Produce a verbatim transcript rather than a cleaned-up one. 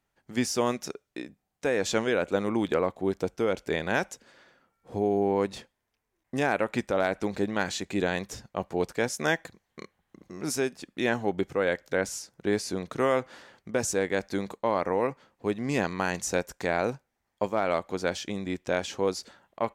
Viszont teljesen véletlenül úgy alakult a történet, hogy nyárra kitaláltunk egy másik irányt a podcastnek. Ez egy ilyen hobbi projekt lesz részünkről. Beszélgettünk arról, hogy milyen mindset kell a vállalkozás indításhoz,